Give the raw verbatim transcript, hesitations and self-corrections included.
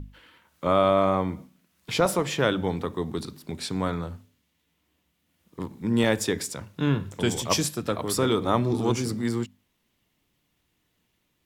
А, сейчас вообще альбом такой будет максимально не о тексте. Mm, то есть а, чисто такой. Абсолютно. А, вот из, из